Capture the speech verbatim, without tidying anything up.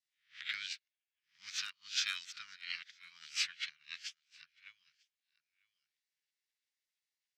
Because once that one sale's done, you have to move on and search out an excellent new one.